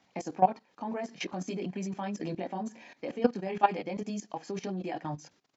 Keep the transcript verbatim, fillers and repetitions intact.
As a prod, Congress should consider increasing fines against platforms that fail to verify the identities of social media accounts.